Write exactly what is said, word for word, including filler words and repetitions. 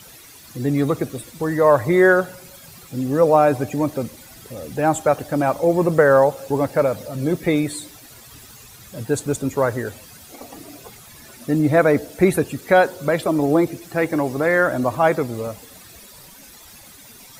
And then you look at the, where you are here, and you realize that you want the uh, downspout to come out over the barrel. We're going to cut a, a new piece at this distance right here. Then you have a piece that you cut based on the length that you've taken over there and the height of the